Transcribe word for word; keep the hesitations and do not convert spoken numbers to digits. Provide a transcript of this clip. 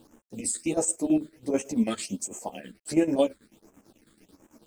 riskierst du, durch die Maschen zu fallen. Vielen Leuten